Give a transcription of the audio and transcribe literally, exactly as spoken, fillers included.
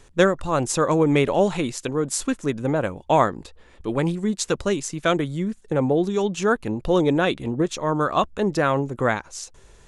Thereupon Sir Owen made all haste and rode swiftly to the meadow, armed. But when he reached the place he found a youth in a mouldy old jerkin pulling a knight in rich armour up and down the grass.